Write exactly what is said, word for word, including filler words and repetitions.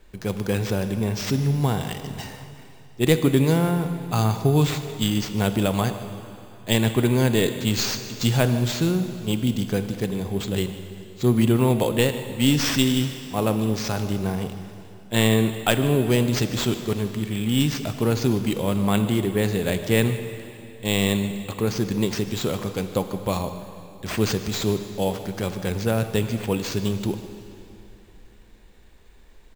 berganza dengan senyuman. Jadi aku dengar uh, host is Nabil Ahmad, and aku dengar that this Jihan Musa maybe digantikan dengan host lain. So we don't know about that. We see malam ni Sunday night, and I don't know when this episode gonna be released. Aku rasa will be on Monday, the best that I can. And aku rasa the next episode aku akan talk about the first episode of Gegar Verganza. Thank you for listening to